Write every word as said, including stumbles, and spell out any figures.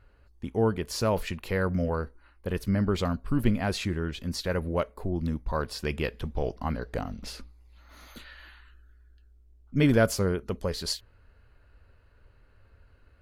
The org itself should care more that its members are improving as shooters instead of what cool new parts they get to bolt on their guns. Maybe that's the, the place to start.